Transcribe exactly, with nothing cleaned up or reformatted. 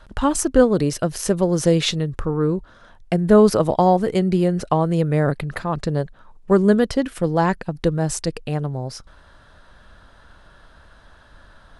possibilities of civilization in Peru and those of all the Indians on the American continent were limited for lack of domestic animals.